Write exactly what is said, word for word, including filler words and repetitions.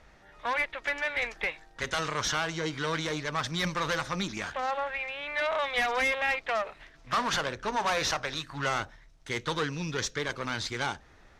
Hoy estupendamente. ¿Qué tal Rosario y Gloria y demás miembros de la familia? Todo divino, mi abuela y todo. Vamos a ver, ¿cómo va esa película que todo el mundo espera con ansiedad?